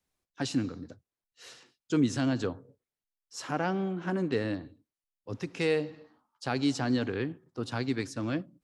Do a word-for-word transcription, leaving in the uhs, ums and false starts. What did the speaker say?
하시는 겁니다. 좀 이상하죠? 사랑하는데 어떻게 자기 자녀를 또 자기 백성을